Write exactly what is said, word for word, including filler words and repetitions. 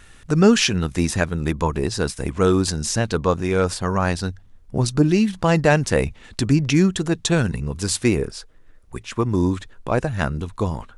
The motion of these heavenly bodies as they rose and set above the earth's horizon was believed by Dante to be due to the turning of the spheres, which were moved by the hand of God.